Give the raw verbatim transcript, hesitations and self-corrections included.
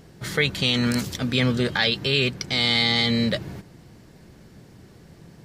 freaking B M W i eight, and